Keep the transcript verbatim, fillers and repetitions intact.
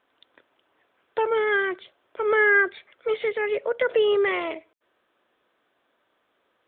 Pomoc! Pomoc! My se tady utopíme!